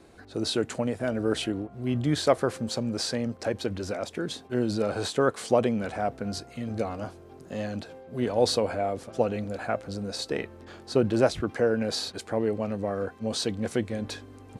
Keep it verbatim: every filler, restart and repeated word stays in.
So this is our twentieth anniversary. We do suffer from some of the same types of disasters. There's a historic flooding that happens in Ghana, and we also have flooding that happens in this state. So disaster preparedness is probably one of our most significant